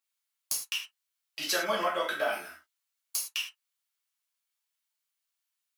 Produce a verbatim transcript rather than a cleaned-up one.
Tich ang'wen wadok dala.